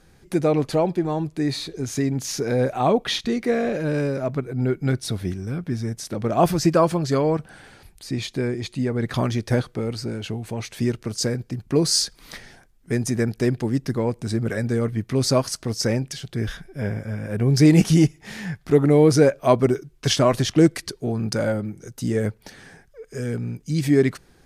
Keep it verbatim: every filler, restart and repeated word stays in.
Der Donald Trump im Amt ist, sind es äh, auch gestiegen, äh, aber nicht, nicht so viel äh, bis jetzt. Aber Anfang, seit Anfangsjahr ist, äh, ist die amerikanische Tech-Börse schon fast vier Prozent im Plus. Wenn es in diesem Tempo weitergeht, dann sind wir Ende Jahr bei plus achtzig Prozent. Das ist natürlich äh, eine unsinnige Prognose, aber der Start ist glückt und ähm, die ähm, Einführung